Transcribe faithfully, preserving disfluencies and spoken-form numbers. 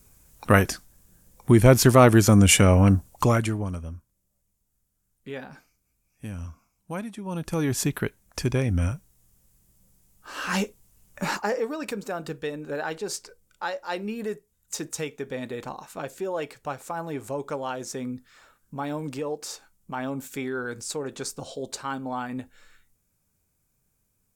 Right. We've had survivors on the show. I'm glad you're one of them. Yeah. Yeah. Why did you want to tell your secret today, Matt? I, I it really comes down to Ben that I just, I, I needed to take the Band-Aid off. I feel like by finally vocalizing my own guilt, my own fear, and sort of just the whole timeline,